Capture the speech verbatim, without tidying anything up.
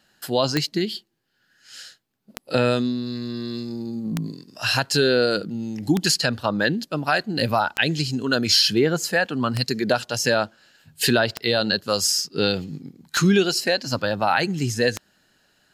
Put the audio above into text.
vorsichtig. Ähm, hatte ein gutes Temperament beim Reiten. Er war eigentlich ein unheimlich schweres Pferd und man hätte gedacht, dass er vielleicht eher ein etwas äh, kühleres Pferd ist, aber er war eigentlich sehr, sehr